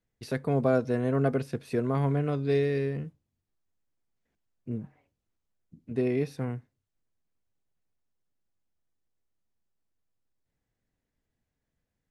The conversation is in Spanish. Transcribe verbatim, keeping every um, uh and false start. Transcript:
Quizás como para tener una percepción más o menos de, de eso.